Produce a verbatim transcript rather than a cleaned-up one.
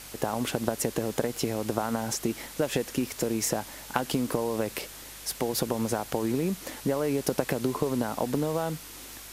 Tá omša dvadsiateho tretieho decembra za všetkých, ktorí sa akýmkoľvek spôsobom zapojili. Ďalej je to taká duchovná obnova,